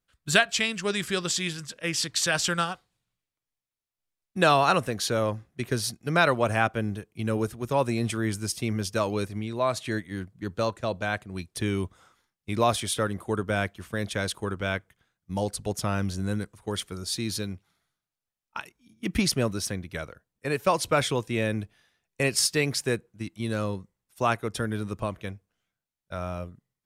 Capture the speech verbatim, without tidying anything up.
Does that change whether you feel the season's a success or not? No, I don't think so, because no matter what happened, you know, with, with all the injuries this team has dealt with, I mean, you lost your your your bell cow back in week two. You lost your starting quarterback, your franchise quarterback, multiple times, and then, of course, for the season, I, you piecemealed this thing together, and it felt special at the end. And it stinks that the you know Flacco turned into the pumpkin. Uh,